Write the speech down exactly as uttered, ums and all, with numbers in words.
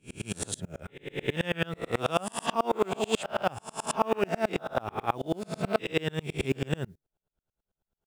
있었습니다. 왜냐하면 그가 사업을 하고 싶다, 사업을 해야겠다라고 생각되는 계기는